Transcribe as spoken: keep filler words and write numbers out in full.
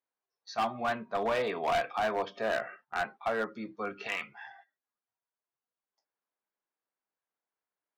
Some went away while I was there, and other people came.